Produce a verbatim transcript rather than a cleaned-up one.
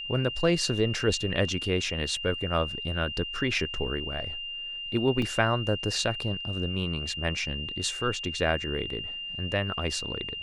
When the place of interest in education is spoken of in a depreciatory way, it will be found that the second of the meanings mentioned is first exaggerated and then isolated.